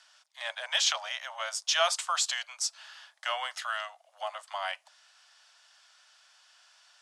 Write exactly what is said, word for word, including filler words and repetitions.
And initially, it was just for students going through one of my